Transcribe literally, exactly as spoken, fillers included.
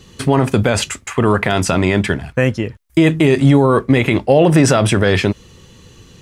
It's one of the best Twitter accounts on the internet. Thank you. It, it, you're making all of these observations.